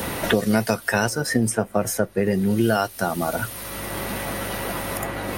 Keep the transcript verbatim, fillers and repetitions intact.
Tornato a casa senza far sapere nulla a Tamara.